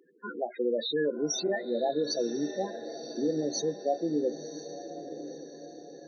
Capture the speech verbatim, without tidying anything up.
la Federació de Rússia i Aràbia Saudita tenen el seu propi director.